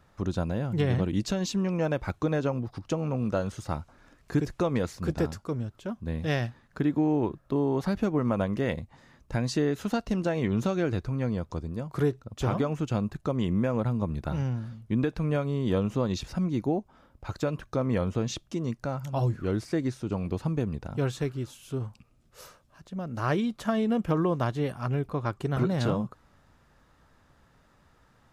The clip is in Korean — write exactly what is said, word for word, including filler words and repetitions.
부르잖아요. 예. 바로 이천십육 년에 박근혜 정부 국정농단 수사 그, 그 특검이었습니다. 그때 특검이었죠. 네. 예. 그리고 또 살펴볼 만한 게 당시에 수사팀장이 윤석열 대통령이었거든요. 그랬죠. 박영수 전 특검이 임명을 한 겁니다. 음. 윤 대통령이 연수원 이십삼 기고 박 전 특검이 연수원 십 기니까 한 어휴. 열세 기수 정도 선배입니다. 열세 기수. 하지만 나이 차이는 별로 나지 않을 것 같긴 하네요. 그렇죠.